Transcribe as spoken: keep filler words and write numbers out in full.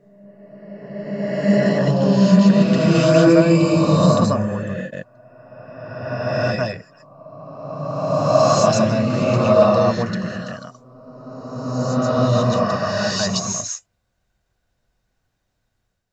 えっと、登山も多いので、はい。朝早くに鳥が降りてくるみたいな、そういう感じのとか、はい、してます。